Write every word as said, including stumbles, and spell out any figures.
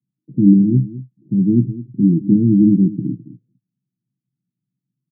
Canal, Harvard, and McGill University.